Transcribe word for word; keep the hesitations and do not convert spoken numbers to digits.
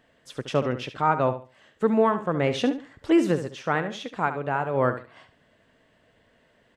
for Children Chicago. For more information, please visit shriners chicago dot org.